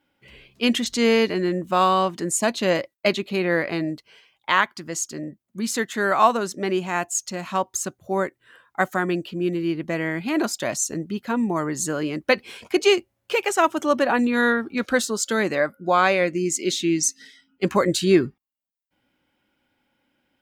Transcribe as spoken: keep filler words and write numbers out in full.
interested and involved and such an educator and activist and researcher, all those many hats to help support our farming community to better handle stress and become more resilient. But could you kick us off with a little bit on your, your personal story there? Why are these issues important to you?